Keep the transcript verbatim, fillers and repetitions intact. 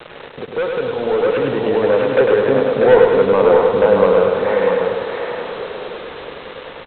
The person who was feeding you and everything was the mother, my mother.